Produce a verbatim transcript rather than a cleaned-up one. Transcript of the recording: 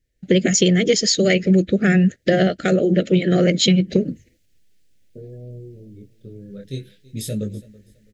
aplikasiin aja sesuai kebutuhan. Da, kalau udah punya knowledge yang itu. Oh gitu. Berarti bisa berguna